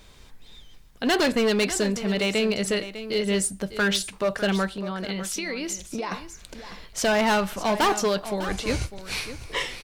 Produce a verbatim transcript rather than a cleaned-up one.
Another thing that makes Another it intimidating, makes it intimidating is it, it is the first book that I'm working on in a series. Yeah. So I have all that to look forward to.